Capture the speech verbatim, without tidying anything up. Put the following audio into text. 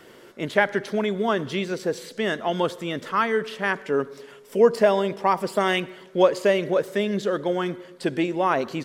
In chapter twenty-one, Jesus has spent almost the entire chapter foretelling, prophesying, what, saying what things are going to be like. He's